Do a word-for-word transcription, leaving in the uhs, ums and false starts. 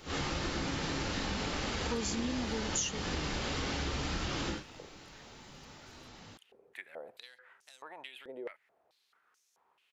Кузьмин лучший. Do that right there. And what we're gonna do is we're gonna do